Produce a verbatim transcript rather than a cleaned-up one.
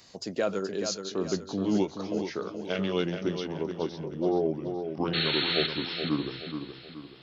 together is sort of the glue of culture, emulating things from other parts of the world and bringing other cultures here to them.